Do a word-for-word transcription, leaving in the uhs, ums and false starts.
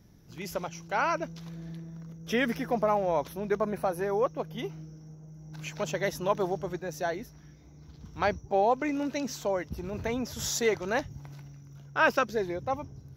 Vista machucada. Tive que comprar um óculos. Não deu pra me fazer outro aqui. Quando chegar em Sinop eu vou providenciar isso. Mas pobre não tem sorte, não tem sossego, né? Ah, só pra vocês verem, eu tava